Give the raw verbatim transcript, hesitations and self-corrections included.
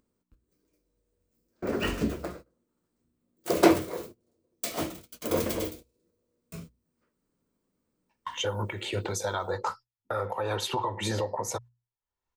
J'avoue que Kyoto, ça a l'air d'être incroyable, surtout qu'en plus ils ont conservé